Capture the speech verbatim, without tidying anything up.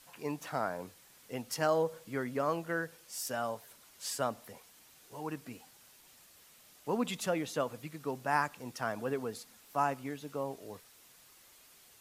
in time and tell your younger self something, what would it be? What would you tell yourself if you could go back in time, whether it was five years ago or